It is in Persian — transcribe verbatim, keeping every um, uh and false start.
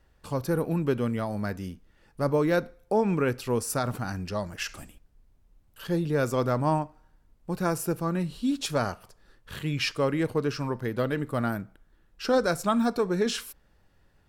خاطر اون به دنیا اومدی و باید عمرت رو صرف انجامش کنی. خیلی از آدما متاسفانه هیچ وقت خویشکاری خودشون رو پیدا نمی کنن. شاید اصلا حتی بهش